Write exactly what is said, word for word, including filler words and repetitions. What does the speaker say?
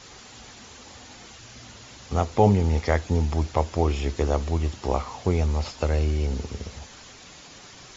Напомни мне как-нибудь попозже, когда будет плохое настроение.